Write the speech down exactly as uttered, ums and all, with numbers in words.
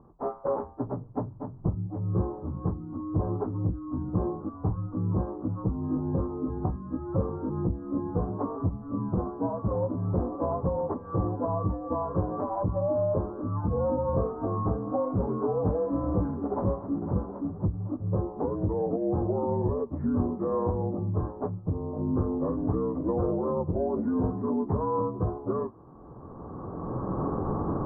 There's nowhere for you to turn.